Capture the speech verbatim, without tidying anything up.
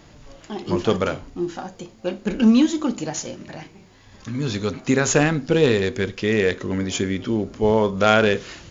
Eh, molto infatti, bravo. Infatti, il musical tira sempre. Il musical tira sempre perché, ecco, come dicevi tu, può dare